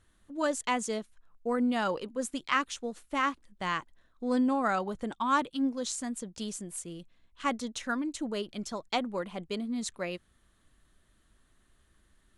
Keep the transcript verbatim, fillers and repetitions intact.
was as if, or no, it was the actual fact that Leonora, with an odd English sense of decency, had determined to wait until Edward had been in his grave